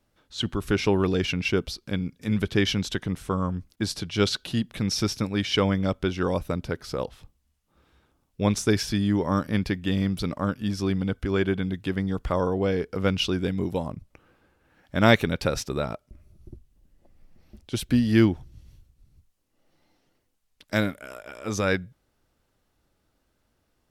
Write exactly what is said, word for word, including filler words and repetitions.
superficial relationships and invitations to confirm is to just keep consistently showing up as your authentic self. Once they see you aren't into games and aren't easily manipulated into giving your power away, eventually they move on. And I can attest to that. Just be you. And as I